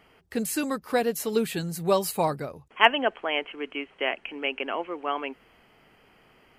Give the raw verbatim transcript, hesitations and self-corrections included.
Consumer Credit Solutions, Wells Fargo. Having a plan to reduce debt can make an overwhelming